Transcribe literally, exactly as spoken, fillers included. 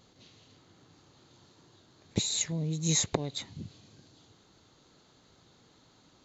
все иди спать